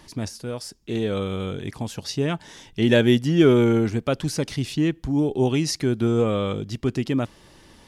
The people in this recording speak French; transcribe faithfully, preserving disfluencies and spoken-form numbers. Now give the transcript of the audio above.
Masters et euh, Écran sur Cierre, et il avait dit euh, je vais pas tout sacrifier pour au risque de euh, d'hypothéquer ma